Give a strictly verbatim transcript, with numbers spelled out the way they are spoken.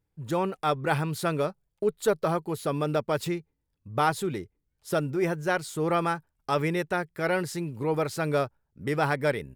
John अब्राहमसँग उच्च तहको सम्बन्धपछि बासुले सन् दुई हजार सोह्रमा अभिनेता करण सिंह ग्रोवरसँग विवाह गरिन्।